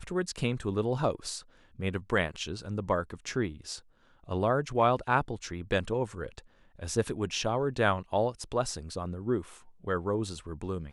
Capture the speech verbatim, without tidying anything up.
afterwards came to a little house, made of branches and the bark of trees. A large wild apple tree bent over it, as if it would shower down all its blessings on the roof, where roses were blooming.